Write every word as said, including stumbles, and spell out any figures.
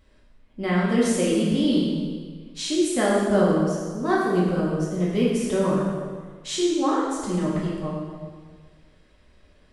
Now there's Sadie B. She sells bows, lovely bows, in a big store. She wants to know people.